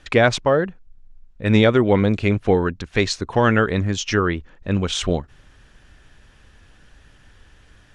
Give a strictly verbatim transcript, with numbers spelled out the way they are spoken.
Gaspard and the other woman came forward to face the coroner and his jury and was sworn.